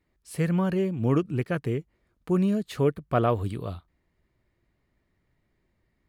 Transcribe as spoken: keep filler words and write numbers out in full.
ᱥᱮᱨᱢᱟ ᱨᱮ ᱢᱩᱲᱩᱫ ᱞᱮᱠᱟᱛᱮ ᱯᱩᱱᱭᱟᱹ ᱪᱷᱚᱴ ᱯᱟᱞᱟᱣ ᱦᱩᱭᱩᱜᱼᱟ ᱾